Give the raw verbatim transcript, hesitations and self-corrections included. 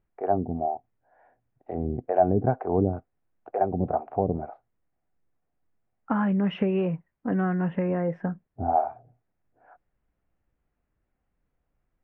que eran como, eh, eran letras que vos las, eran como Transformers. Ay, no llegué. Ah, no, no llegué a esa. Ah,